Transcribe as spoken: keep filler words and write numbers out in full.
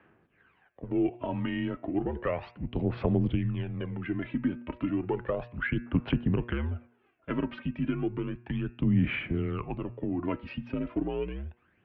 No a my jako Urbancast u toho samozřejmě nemůžeme chybět, protože Urbancast už je tu třetím rokem. Evropský týden mobility je tu již od roku dva tisíce neformálně.